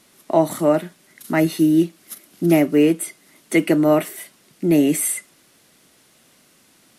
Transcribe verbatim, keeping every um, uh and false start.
ochr, mae hi, newid, dy gymorth, nes.